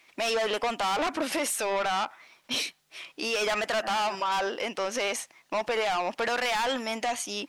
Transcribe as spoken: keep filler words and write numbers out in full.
me iba y le contaba a la profesora y ella me trataba mal, entonces nos peleábamos, pero realmente así